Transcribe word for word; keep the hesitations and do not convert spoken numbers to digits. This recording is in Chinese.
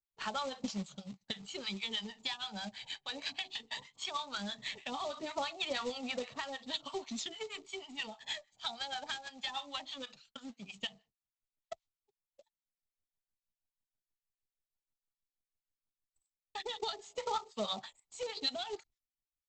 爬到了顶层，进了一个人的家门，我就开始敲门，然后对方一脸懵逼的开了之后，我直接就进去了，藏在了他们家卧室的桌子底下。我笑死了，确实当时